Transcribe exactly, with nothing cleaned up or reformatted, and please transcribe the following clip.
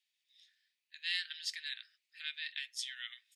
And then I'm just going to have it at zero